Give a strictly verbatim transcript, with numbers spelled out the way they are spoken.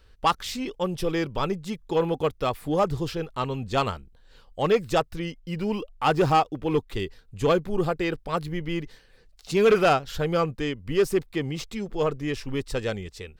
পাকশী অঞ্চলের বাণিজ্যিক কর্মকর্তা ফুয়াদ হোসেন আনন্দ জানান, অনেক যাত্রী ঈদুল আযহা উপলক্ষে জয়পুরহাটের পাঁচবিবির চেঢ়ঁড়া সীমান্তে বিএসএফকে মিষ্টি উপহার দিয়ে শুভেচ্ছা জানিয়েছেন